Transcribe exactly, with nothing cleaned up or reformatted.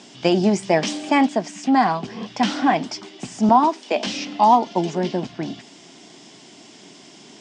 They use their sense of smell to hunt small fish all over the reef.